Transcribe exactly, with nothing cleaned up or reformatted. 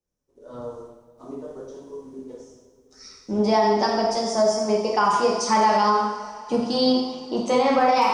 अमिताभ बच्चन को भी कैसे? मुझे अमिताभ बच्चन सर से मिलके काफी अच्छा लगा, क्योंकि इतने बड़े